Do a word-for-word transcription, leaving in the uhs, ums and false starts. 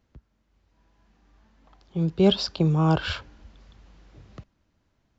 имперский марш